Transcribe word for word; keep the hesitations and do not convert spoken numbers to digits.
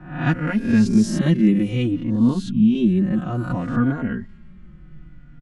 As we slightly behave in a most mean and uncalled for manner.